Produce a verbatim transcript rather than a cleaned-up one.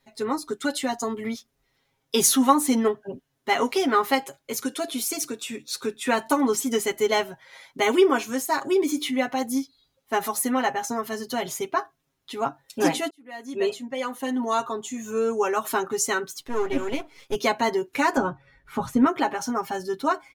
exactement ce que toi tu attends de lui. Et souvent c'est non. Bah ok, mais en fait, est-ce que toi tu sais ce que tu ce que tu attends aussi de cet élève? Bah oui, moi je veux ça. Oui, mais si tu lui as pas dit, enfin forcément la personne en face de toi, elle sait pas, tu vois. Ouais. Si tu, tu lui as dit, bah mais... tu me payes en fin de mois quand tu veux, ou alors enfin que c'est un petit peu olé olé et qu'il y a pas de cadre, forcément que la personne en face de toi,